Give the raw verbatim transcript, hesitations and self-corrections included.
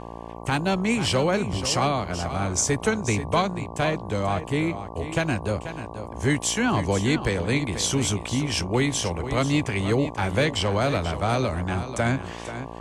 T'as nommé Joël Bouchard à Laval. C'est une des bonnes têtes de hockey au Canada. Veux-tu envoyer Poehling et Suzuki jouer sur le premier trio avec Joël à Laval un an de temps?